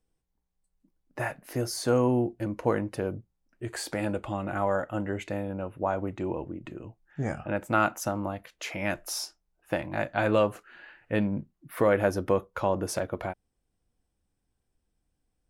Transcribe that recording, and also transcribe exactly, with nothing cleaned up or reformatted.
that feels so important to expand upon our understanding of why we do what we do. Yeah. And it's not some like chance thing. I, I love, and Freud has a book called The Psychopath.